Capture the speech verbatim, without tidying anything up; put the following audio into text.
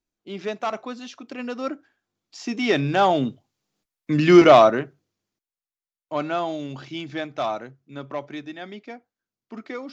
inventar coisas que o treinador decidia não melhorar ou não reinventar na própria dinâmica, porque os